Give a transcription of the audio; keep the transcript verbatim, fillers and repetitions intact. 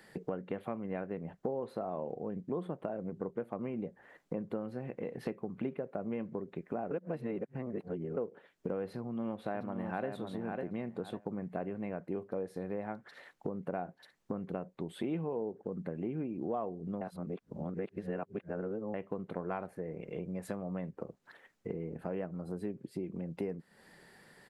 cualquier familiar de mi esposa o, o incluso hasta de mi propia familia. Entonces eh, se complica también porque, claro, pues, oye, bro, pero a veces uno no sabe manejar no sabe esos manejar sentimientos, esos comentarios negativos que a veces dejan contra, contra tus hijos, contra el hijo, y wow, no, no de que será no de controlarse en ese momento. Eh, Fabián, no sé si, si me entiendes.